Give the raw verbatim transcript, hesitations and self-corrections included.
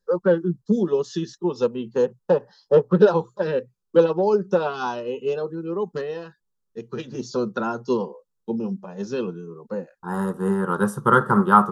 il Pulo, sì, scusami, che eh, quella, eh, quella volta era Unione Europea e quindi sono entrato come un paese dell'Unione Europea. Eh, È vero, adesso però è cambiato.